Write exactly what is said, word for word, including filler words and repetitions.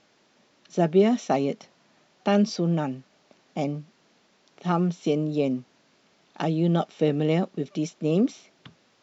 Zubir Said Tan Soo NAN and Tham Sien Yen Are YOU not familiar with These Names